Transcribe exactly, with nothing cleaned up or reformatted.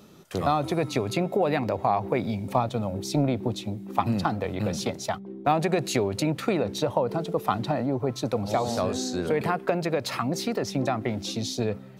然后这个酒精过量的话，会引发这种心律不齐、房颤的一个现象。嗯嗯、然后这个酒精退了之后，它这个房颤又会自动消失，消失了。所以它跟这个长期的心脏病其实